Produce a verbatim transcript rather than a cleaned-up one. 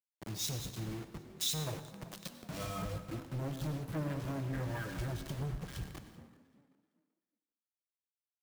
system. So, uh, most of the things on here are adjustable.